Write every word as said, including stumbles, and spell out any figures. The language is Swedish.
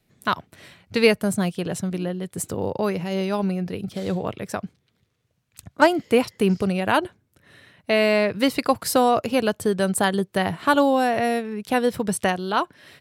Ja, du vet en sån här kille som ville lite stå, oj, här gör jag min drink, hej och hår liksom. Var inte jätteimponerad. Eh, vi fick också hela tiden så här lite, hallå, eh, kan vi få beställa?